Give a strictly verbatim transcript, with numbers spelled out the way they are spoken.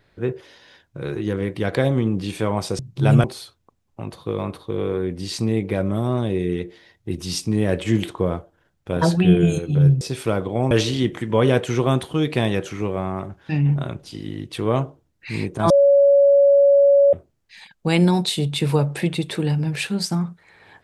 Euh, Il y avait, il y a quand même une différence assez flagrante entre, entre Disney gamin et, et Disney adulte, quoi. Ah Parce que bah, oui. c'est flagrant. La magie est plus. Bon, il y a toujours un truc, hein, il y a toujours un, Ouais. un petit, tu vois, une étincelle. Ouais, non, tu, tu vois plus du tout la même chose, hein.